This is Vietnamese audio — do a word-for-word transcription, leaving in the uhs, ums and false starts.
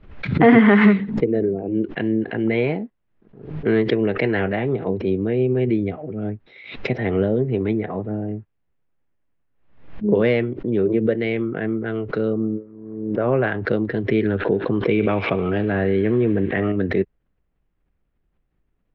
cho nên là anh anh anh né. Nói chung là cái nào đáng nhậu thì mới mới đi nhậu thôi, cái thằng lớn thì mới nhậu thôi. Của em, ví dụ như bên em em ăn cơm đó là ăn cơm canteen là của công ty bao phần hay là giống như mình ăn mình tự